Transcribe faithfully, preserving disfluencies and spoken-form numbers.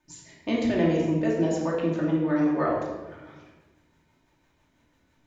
into an amazing business working from anywhere in the world.